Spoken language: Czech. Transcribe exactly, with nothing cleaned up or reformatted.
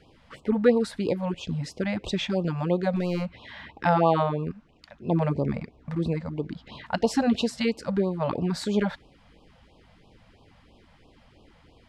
v průběhu své evoluční historie přešel na monogamii, um, na monogamii v různých obdobích. A ta se nejčastěji objevovala u masožravců